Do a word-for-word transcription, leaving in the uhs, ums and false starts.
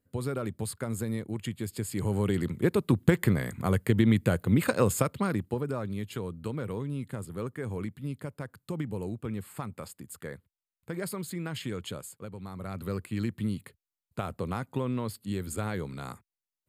pozerali po skanzene, určite ste si hovorili, je to tu pekné, ale keby mi tak Michael Satmári povedal niečo o dome roľníka z Veľkého Lipníka, tak to by bolo úplne fantastické. Tak ja som si našiel čas, lebo mám rád Veľký Lipník. Táto náklonnosť je vzájomná.